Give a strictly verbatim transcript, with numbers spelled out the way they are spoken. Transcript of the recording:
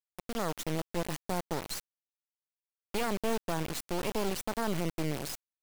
tilauksella pyörähtää pois. Pian pöytään istuu edellistä vanhempi mies.